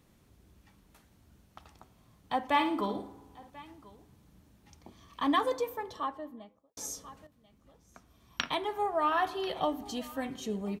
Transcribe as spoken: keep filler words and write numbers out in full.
A bangle. A bangle. Another different type of necklace. Type of necklace. And a variety of different jewelry